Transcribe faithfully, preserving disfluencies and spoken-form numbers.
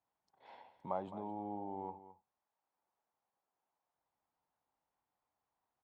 Mas no.